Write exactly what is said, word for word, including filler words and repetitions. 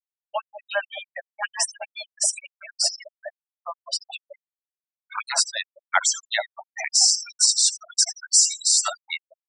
Aktion